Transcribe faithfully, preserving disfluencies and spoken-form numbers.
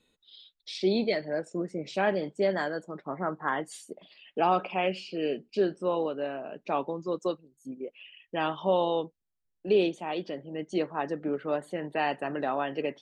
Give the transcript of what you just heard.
十一点才能苏醒，十二点艰难的从床上爬起，然后开始制作我的找工作作品集，然后列一下一整天的计划。就比如说现在咱们聊完这个